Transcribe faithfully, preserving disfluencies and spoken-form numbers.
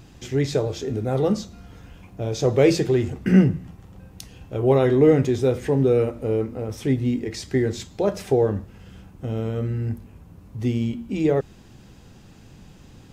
resellers in the Netherlands. Uh, so basically, uh, what I learned is that from the um, uh, three D Experience platform, um, the E R